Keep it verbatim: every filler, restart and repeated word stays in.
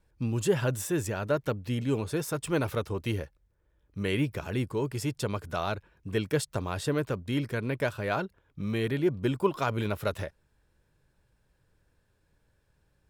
مجھے حد سے زیادہ تبدیلیوں سے سچ میں نفرت ہوتی ہے۔ میری گاڑی کو کسی چمکدار، دلکش تماشے میں تبدیل کرنے کا خیال میرے لیے بالکل قابل نفرت ہے۔